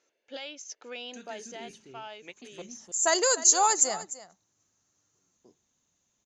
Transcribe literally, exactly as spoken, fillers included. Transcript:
Play screen by Z five, please. Салют, Джози!